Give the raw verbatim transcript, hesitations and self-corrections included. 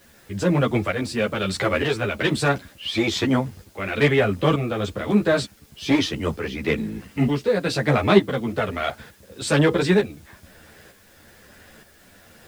Ets en una conferència per als cavallers de la premsa? Sí, senyor. Quan arribi el torn de les preguntes... Sí, senyor president. Vostè ha d'aixecar la mà i preguntar-me... Senyor president...